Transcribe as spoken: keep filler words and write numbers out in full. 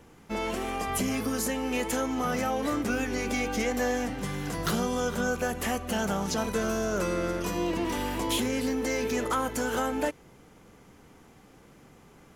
Тегізіңе тым аяулым бөлек екені, қылығы да тәтті адал жардың, келін деген аты қандай.